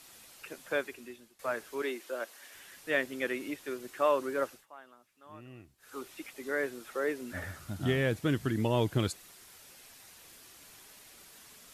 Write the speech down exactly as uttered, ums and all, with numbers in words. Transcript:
perfect conditions to play footy. So the only thing I got used to was the cold. We got off the plane last night. Mm. It was six degrees. It was freezing. Yeah, it's been a pretty mild kind of